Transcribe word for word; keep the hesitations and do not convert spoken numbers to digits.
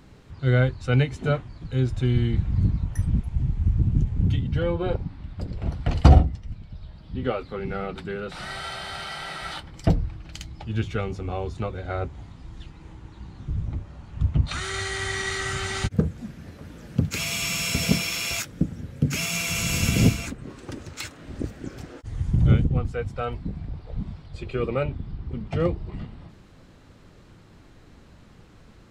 Okay, so next step is to get your drill bit. You guys probably know how to do this. You're just drilling some holes, not that hard. Okay, once that's done, secure them in with the drill.